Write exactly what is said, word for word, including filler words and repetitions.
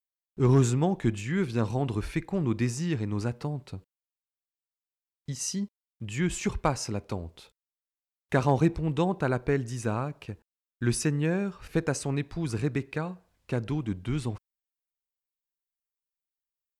Heureusement que Dieu vient rendre féconds nos désirs et nos attentes. Ici, Dieu surpasse l'attente, car en répondant à l'appel d'Isaac, le Seigneur fait à son épouse Rebecca cadeau de deux enfants.